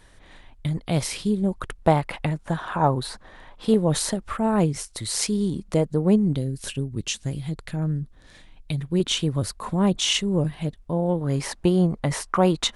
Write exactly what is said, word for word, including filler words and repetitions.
And as he looked back at the house, he was surprised to see that the window through which they had come, and which he was quite sure had always been a straight